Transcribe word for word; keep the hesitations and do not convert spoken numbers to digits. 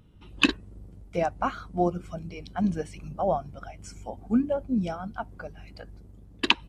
Der Bach wurde von den ansässigen Bauern bereits vor hunderten Jahren abgeleitet.